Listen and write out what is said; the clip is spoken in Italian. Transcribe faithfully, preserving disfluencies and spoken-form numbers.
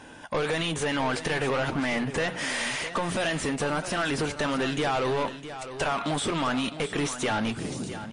Organizza inoltre regolarmente conferenze internazionali sul tema del dialogo tra musulmani e cristiani.